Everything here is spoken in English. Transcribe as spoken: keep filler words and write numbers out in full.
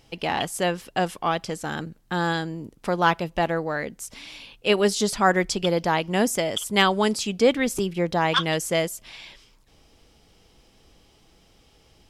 I guess, of, of autism, um, for lack of better words. It was just harder to get a diagnosis. Now, once you did receive your diagnosis,